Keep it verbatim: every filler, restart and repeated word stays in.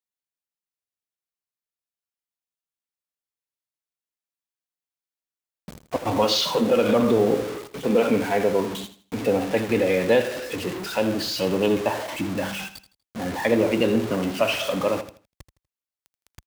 بص، خد بالك برضو، خد بالك من حاجة برضو. انت محتاج العيادات اللي تخلي الصيدلية اللي تحت تجيب دخل. يعني الحاجة الوحيدة اللي انت ما ينفعش تأجرها